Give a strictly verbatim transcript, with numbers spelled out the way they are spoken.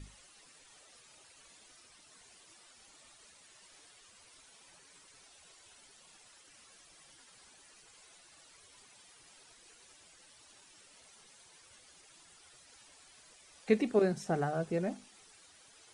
¿Qué tipo de ensalada tiene?